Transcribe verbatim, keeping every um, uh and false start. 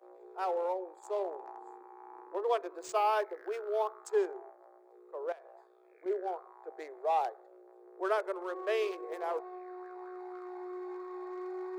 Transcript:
our own souls. We're going to decide that we want to correct. We want to be right. We're not going to remain in our